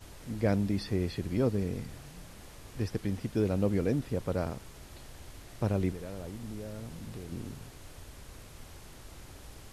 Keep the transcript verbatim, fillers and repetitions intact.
Gandhi se sirvió de, de este principio de la no violencia para, para liberar a la India del,